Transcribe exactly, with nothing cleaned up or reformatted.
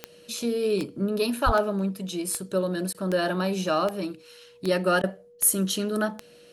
Ninguém falava muito disso, pelo menos quando eu era mais jovem, e agora sentindo na